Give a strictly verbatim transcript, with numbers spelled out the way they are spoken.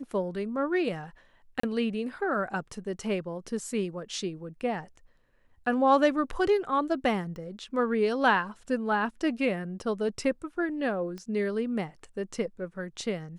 blindfolding Maria and leading her up to the table to see what she would get. And while they were putting on the bandage, Maria laughed and laughed again till the tip of her nose nearly met the tip of her chin.